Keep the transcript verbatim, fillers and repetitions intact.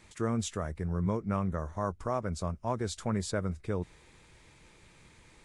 Drone strike in remote Nangarhar province on August twenty-seventh killed